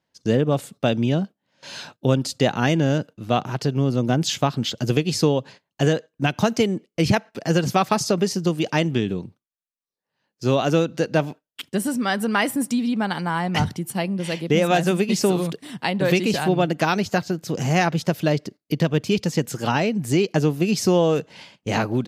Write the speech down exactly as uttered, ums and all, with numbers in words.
selber bei mir. Und der eine war, hatte nur so einen ganz schwachen, also wirklich so, also man konnte den, ich habe, also das war fast so ein bisschen so wie Einbildung. So, also da, da das ist, sind meistens die, die man anal macht, die zeigen das Ergebnis. Nee, aber so wirklich so, so eindeutig wirklich, an. Wo man gar nicht dachte, so, hä, habe ich da vielleicht, interpretiere ich das jetzt rein? Seh, also wirklich so, ja gut,